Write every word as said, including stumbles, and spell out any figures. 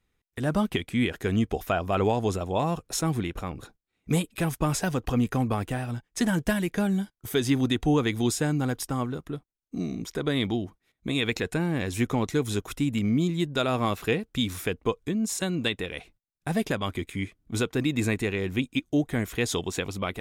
La Banque Q est reconnue pour faire valoir vos avoirs sans vous les prendre. Mais quand vous pensez à votre premier compte bancaire, tu sais, dans le temps à l'école, là, vous faisiez vos dépôts avec vos scènes dans la petite enveloppe. Là. Hum, c'était bien beau. Mais avec le temps, ce vieux compte-là vous a coûté des milliers de dollars en frais, puis vous ne faites pas une scène d'intérêt. Avec la Banque Q, vous obtenez des intérêts élevés et aucun frais sur vos services bancaires.